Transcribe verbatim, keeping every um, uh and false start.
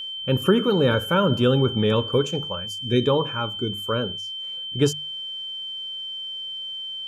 And frequently I've found dealing with male coaching clients, they don't have good friends because